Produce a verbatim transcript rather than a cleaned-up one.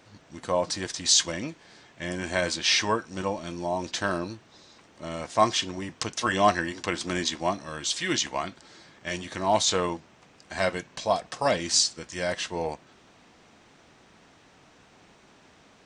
we call T F T swing, and it has a short, middle, and long term uh, function. We put three on here. You can put as many as you want or as few as you want, and you can also have it plot price, that the actual